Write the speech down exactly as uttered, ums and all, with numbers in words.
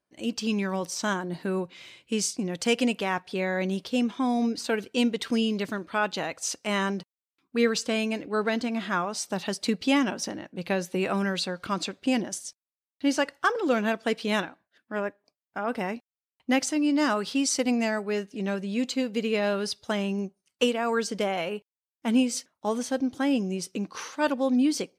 eighteen-year-old son who he's, you know, taken a gap year, and he came home sort of in between different projects. And we were staying in, we're renting a house that has two pianos in it because the owners are concert pianists. And he's like, I'm going to learn how to play piano. We're like, oh, okay. Next thing you know, he's sitting there with, you know, the YouTube videos playing eight hours a day. And he's all of a sudden playing these incredible music